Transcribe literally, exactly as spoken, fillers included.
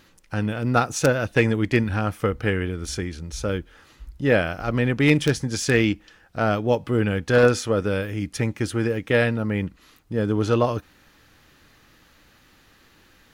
and and that's a thing that we didn't have for a period of the season. So, yeah, I mean, it'd be interesting to see uh, what Bruno does, whether he tinkers with it again. I mean, yeah, there was a lot of